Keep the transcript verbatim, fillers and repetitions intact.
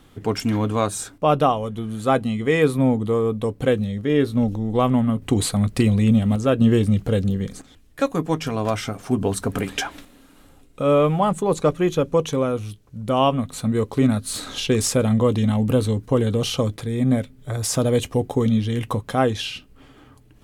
Počinju od vas? Pa da, od zadnjeg veznog do, do prednjeg veznog, uglavnom tu sam na tim linijama, zadnji vezni i prednji vezni. Kako je počela vaša fudbalska priča? E, moja fudbalska priča je počela davno, kad sam bio klinac, šest sedam godina, u Brezovo polje došao trener, e, sada već pokojni Željko Kajš.